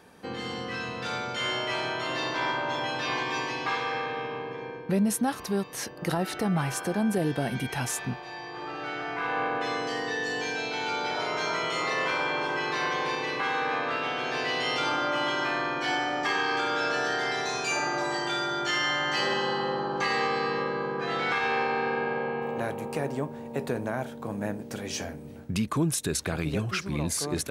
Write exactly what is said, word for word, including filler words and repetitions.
Wenn es Nacht wird, greift der Meister dann selber in die Tasten. Die Kunst des Carillon-Spiels ist